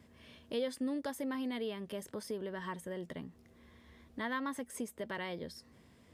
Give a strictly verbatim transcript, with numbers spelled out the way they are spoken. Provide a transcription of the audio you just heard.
Ellos nunca se imaginarían que es posible bajarse del tren. Nada más existe para ellos.